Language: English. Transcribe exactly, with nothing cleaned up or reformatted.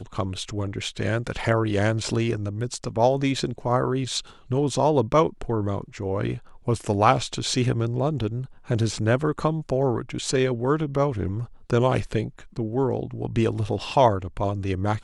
comes to understand that Harry Annesley, in the midst of all these inquiries, knows all about poor Mountjoy, was the last to see him in London, and has never come forward to say a word about him, then I think the world will be a little hard upon the Immaculate